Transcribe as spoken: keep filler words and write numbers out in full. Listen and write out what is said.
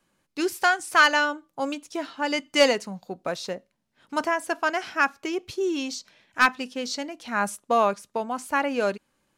دوستان سلام، امید که حال دلتون خوب باشه. متاسفانه هفته پیش اپلیکیشن کست باکس با ما سر یاری